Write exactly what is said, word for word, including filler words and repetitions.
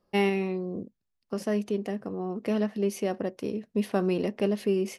en cosas distintas como qué es la felicidad para ti, mi familia, qué es la felicidad